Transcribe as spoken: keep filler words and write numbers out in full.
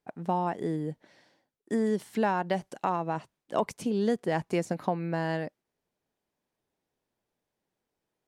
vara i, i flödet av att, och tillit i att det som kommer